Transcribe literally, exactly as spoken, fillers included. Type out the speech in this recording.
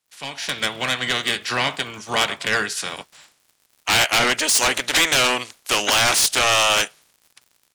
function that wanted me to go get drunk and ride a carousel. I, I would just like it to be known, the last uh,